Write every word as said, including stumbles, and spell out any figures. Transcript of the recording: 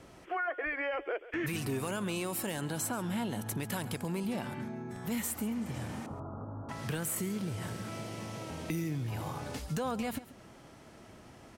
Vill du vara med och förändra samhället med tanke på miljön? Västindien, Brasilien, Umeå. Dagliga